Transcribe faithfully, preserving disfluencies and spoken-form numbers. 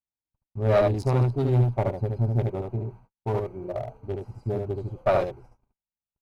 Realizó estudios para ser sacerdote por la decisión de sus padres.